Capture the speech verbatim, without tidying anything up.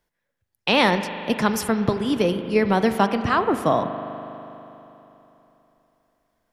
And it comes from believing you're motherfucking powerful.